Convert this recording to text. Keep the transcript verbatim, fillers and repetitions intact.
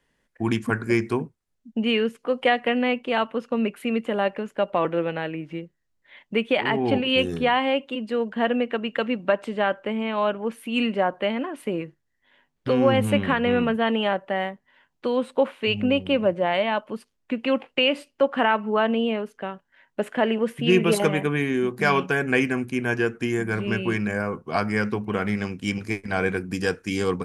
पूड़ी फट गई तो? जी, उसको क्या करना है कि आप उसको मिक्सी में चला के उसका पाउडर बना लीजिए। देखिए एक्चुअली ये ओके। क्या है कि जो घर में कभी कभी बच जाते हैं और वो सील जाते हैं ना सेव, तो वो हम्म ऐसे हम्म खाने में हम्म मजा नहीं आता है। तो उसको फेंकने के हम्म। बजाय आप उस, क्योंकि वो टेस्ट तो खराब हुआ नहीं है उसका, बस खाली वो जी, सील बस गया कभी है। कभी क्या जी। होता है, नई नमकीन आ जाती है घर में, कोई जी। नया आ गया तो पुरानी नमकीन के किनारे रख दी जाती है और